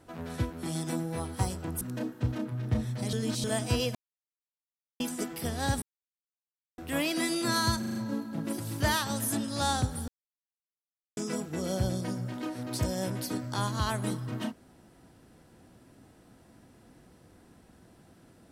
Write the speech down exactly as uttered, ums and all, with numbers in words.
in a white Ashley Slade beneath the cover, dreaming of a thousand loves till the world turned to orange.